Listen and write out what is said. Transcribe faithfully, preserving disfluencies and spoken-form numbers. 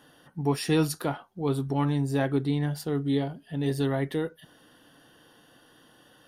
Bocheilska was born in Jagodina, Serbia, and is a writer.